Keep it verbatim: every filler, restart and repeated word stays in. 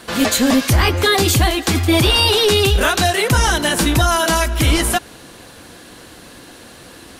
ये छुरका काली शर्ट तेरी